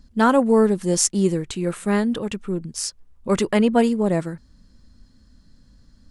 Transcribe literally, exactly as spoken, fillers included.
Not a word of this either to your friend or to Prudence, or to anybody whatever.